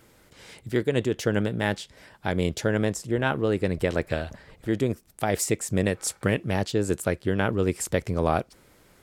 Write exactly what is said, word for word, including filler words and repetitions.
If you're going to do a tournament match, I mean, tournaments, you're not really going to get like a, if you're doing five, six minute sprint matches, it's like you're not really expecting a lot.